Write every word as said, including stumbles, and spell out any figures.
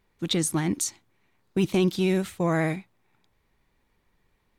which is Lent. We thank you for